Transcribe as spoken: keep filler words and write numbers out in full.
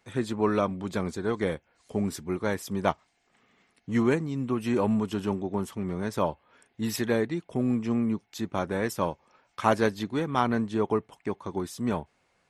헤즈볼라 무장 세력에 공습을 가했습니다. 유엔 인도주의 업무조정국은 성명에서 이스라엘이 공중 육지 바다에서 가자 지구의 많은 지역을 폭격하고 있으며